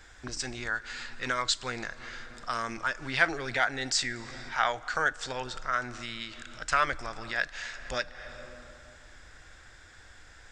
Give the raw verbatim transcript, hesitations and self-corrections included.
is in the air, and I'll explain that. Um, I, we haven't really gotten into how current flows on the atomic level yet, but